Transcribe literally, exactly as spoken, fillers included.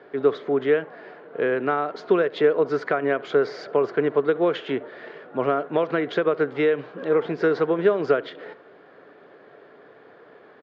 w Dowspódzie na stulecie odzyskania przez Polskę niepodległości. Można, można i trzeba te dwie rocznice ze sobą wiązać.